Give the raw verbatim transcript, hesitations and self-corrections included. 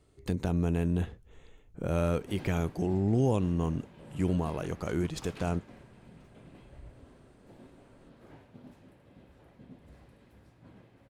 tämmöinen ö, ikään kuin luonnon jumala, joka yhdistetään